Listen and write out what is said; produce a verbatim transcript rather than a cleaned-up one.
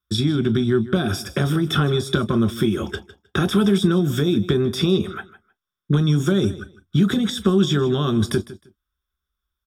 you to be your best every time you step on the field. That's why there's no vape in team. When you vape, you can expose your lungs to